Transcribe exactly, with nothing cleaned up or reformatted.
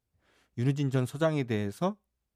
윤우진 전 서장에 대해서